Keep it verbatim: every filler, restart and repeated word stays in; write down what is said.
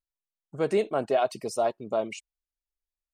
Überdehnt man derartige Seiten beim